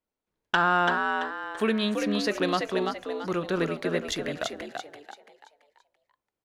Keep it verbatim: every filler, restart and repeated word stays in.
A kvůli měnícímu se klimatu budou ty lidí přibývat.